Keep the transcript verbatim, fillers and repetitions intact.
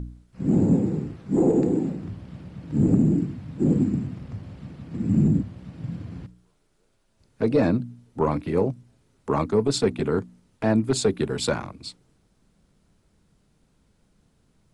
Again, bronchial, bronchovesicular, and vesicular sounds.